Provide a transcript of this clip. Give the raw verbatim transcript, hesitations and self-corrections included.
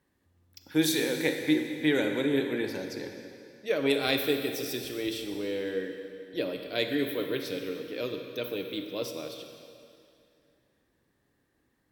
Who's okay? B-Red, what are your what are your thoughts here? Yeah, I mean, I think it's a situation where, yeah, like I agree with what Rich said. Or like, it was definitely a B plus last year.